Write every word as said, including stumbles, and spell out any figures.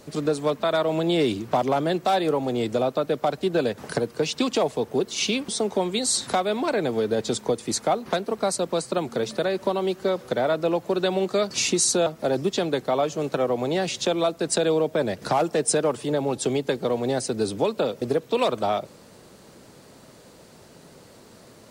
Pentru dezvoltarea României, parlamentarii României de la toate partidele, cred că știu ce au făcut și sunt convins că avem mare nevoie de acest cod fiscal pentru ca să păstrăm creșterea economică, crearea de locuri de muncă și să reducem decalajul între România și celelalte țări europene. Că alte țări or fi nemulțumite că România se dezvoltă, e dreptul lor, dar